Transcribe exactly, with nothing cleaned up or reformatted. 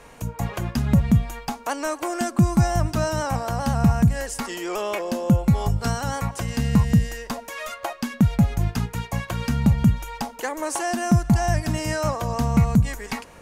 anaguna kugamba gestiyo mudanti kama sare